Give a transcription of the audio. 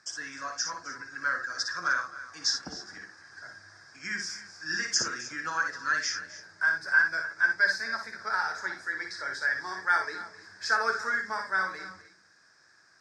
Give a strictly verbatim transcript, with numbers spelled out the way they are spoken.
The like Trump movement in America has come out in support of you. Okay. You've literally united a nation. And and uh, and best thing, I think I put out a tweet three weeks ago saying, Mark Rowley, shall I prove Mark Rowley